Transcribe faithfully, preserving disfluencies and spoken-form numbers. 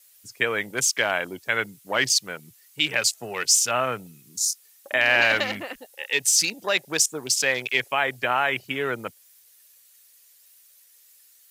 is killing this guy, Lieutenant Weissman. He has four sons. And it seemed like Whistler was saying, if I die here in the